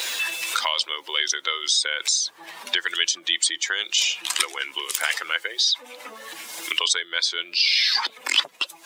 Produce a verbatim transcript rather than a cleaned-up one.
Cosmo Blazer, those sets. Different Dimension Deep Sea Trench. The wind blew a pack in my face. Dulce Message.